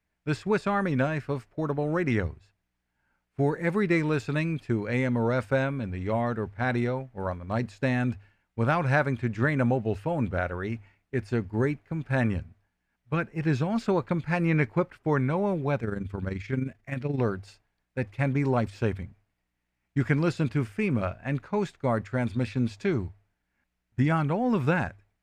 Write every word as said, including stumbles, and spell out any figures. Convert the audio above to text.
the Swiss Army knife of portable radios. For everyday listening to A M or F M in the yard or patio or on the nightstand without having to drain a mobile phone battery, it's a great companion. But it is also a companion equipped for NOAA weather information and alerts that can be life-saving. You can listen to FEMA and Coast Guard transmissions too. Beyond all of that,